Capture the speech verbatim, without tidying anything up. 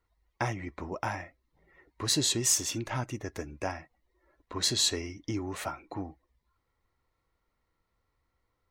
爱与不爱，不是谁死心塌地的等待，不是谁义无反顾。